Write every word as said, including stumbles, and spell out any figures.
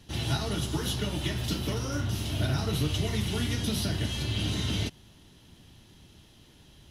How does Briscoe get to third? And how does the twenty-three get to second?